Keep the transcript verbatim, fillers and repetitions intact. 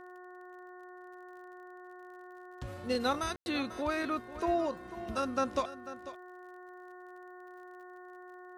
でななじゅう超えるとだんだんと